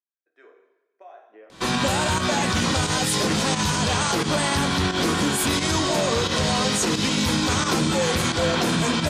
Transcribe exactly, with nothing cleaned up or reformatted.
do it. But yeah. But I